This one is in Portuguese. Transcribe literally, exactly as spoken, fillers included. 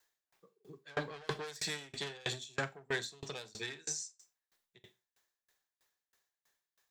É uma coisa que, que a gente já conversou outras vezes.